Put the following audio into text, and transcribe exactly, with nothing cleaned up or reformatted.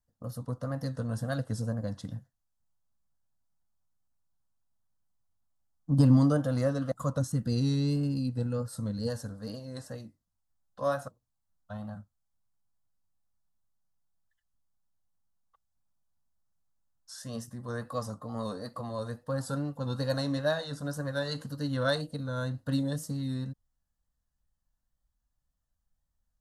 los supuestamente internacionales que se hacen acá en Chile. Y el mundo en realidad del B J C P y de los sommeliers de cerveza y toda esa vaina. Sí, ese tipo de cosas, como, es como después son cuando te ganáis medallas, son esas medallas que tú te lleváis, que las imprimes y